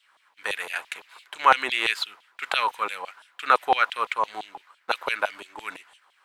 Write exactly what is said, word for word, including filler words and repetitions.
mbele yake. Tumwamini Yesu, tutaokolewa, tunakuwa watoto wa Mungu na kwenda mbinguni.